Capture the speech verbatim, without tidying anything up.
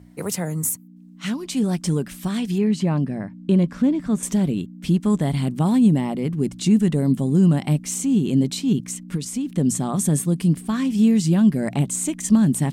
It returns. How would you like to look five years younger? In a clinical study, people that had volume added with Juvederm Voluma X C in the cheeks perceived themselves as looking five years younger at six months after